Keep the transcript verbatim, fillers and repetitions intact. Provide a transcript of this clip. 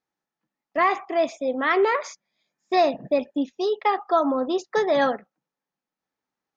Tras tres semanas, se certifica como disco de oro.